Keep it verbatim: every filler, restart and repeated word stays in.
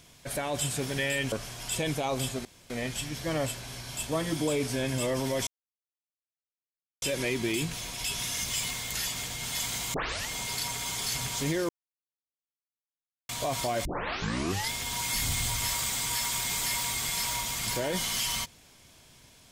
thousandths of an inch or ten thousandths of an inch. You're just going to run your blades in, however much that may be. So here, about five. Okay.